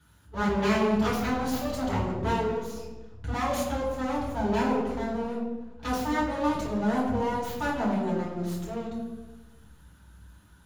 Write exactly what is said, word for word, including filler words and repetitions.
One night, as I was sitting on the bench, placed outside for melancholy, I saw a little white boy staggering along the street.